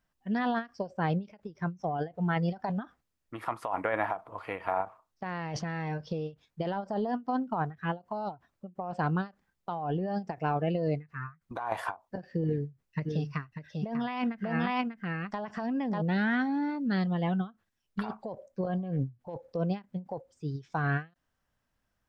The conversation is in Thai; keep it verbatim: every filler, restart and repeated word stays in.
น่ารักสดใสมีคติคำสอนอะไรประมาณนี้แล้วกันเนาะมีคำสอนด้วยนะครับโอเคครับใช่ใช่โอเคเดี๋ยวเราจะเริ่มต้นก่อนนะคะแล้วก็คุณปอสามารถต่อเรื่องจากเราได้เลยนะคะได้ครับก็คือโอเคค่ะโอเคเรื่องแรกนะคะเรื่องแรกนะคะกาลครั้งหนึ่งนานนานมาแล้วเนาะมีกบตัวหนึ่งกบตัวเนี้ยเป็นกบสีฟ้า